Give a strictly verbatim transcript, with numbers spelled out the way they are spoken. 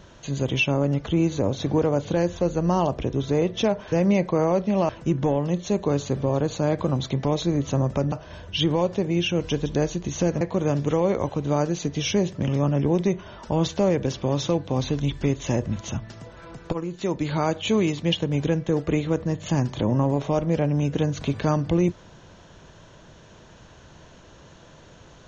Za rješavanje krize osigurava sredstva za mala preduzeća, zemlje koje je odnijela i bolnice koje se bore sa ekonomskim posljedicama pa na živote više od četrdeset sedam. Rekordan broj, oko dvadeset šest miliona ljudi, ostao je bez posla u posljednjih pet sedmica. Policija u Bihaću izmješta migrante u prihvatne centre u novoformirani migrantski kamp Li.